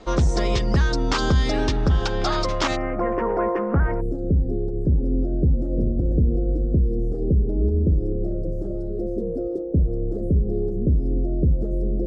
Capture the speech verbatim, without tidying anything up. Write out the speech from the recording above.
Say you're not mine. Okay, just a waste of my time.